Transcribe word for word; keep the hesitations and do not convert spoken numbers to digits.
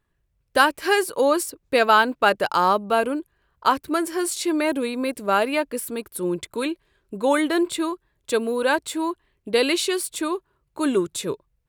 تَتھ حظ اوس پٮ۪وان پَتہٕ آب بَرُن اَتھ منٛز حظ چھِ مےٚ رُیٚمٕتۍ واریاہ قٕسمٕکۍ ژوٗنٛٹھۍ کُلۍ گولڈن چھُ چموٗرا چھُ ڈٮ۪لِشس چھُ کُلوٗ چھُ۔